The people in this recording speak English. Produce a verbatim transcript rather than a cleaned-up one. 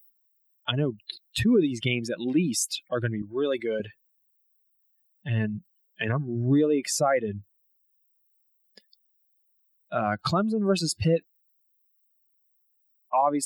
I know two of these games at least are going to be really good. And and I'm really excited. Uh, Clemson versus Pitt. Obviously,